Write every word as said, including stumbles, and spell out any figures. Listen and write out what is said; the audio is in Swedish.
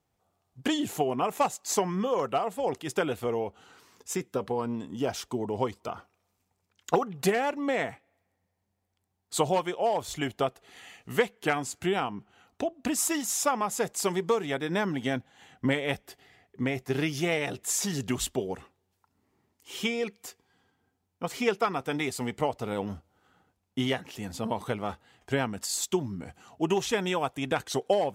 byfånar fast som mördar folk istället för att sitta på en gärdsgård och hojta. Och därmed så har vi avslutat veckans program på precis samma sätt som vi började, nämligen med ett, med ett rejält sidospår. Helt, något helt annat än det som vi pratade om egentligen, som var själva programmets stomme. Och då känner jag att det är dags att av,